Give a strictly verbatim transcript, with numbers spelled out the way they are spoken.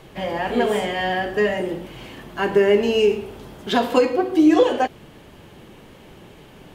É, não Isso. é a Dani. A Dani já foi pupila da